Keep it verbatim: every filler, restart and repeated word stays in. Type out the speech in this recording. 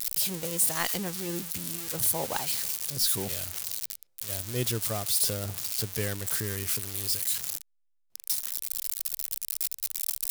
conveys that in a really beautiful way. That's cool. Yeah. Yeah, major props to, to Bear McCreary for the music.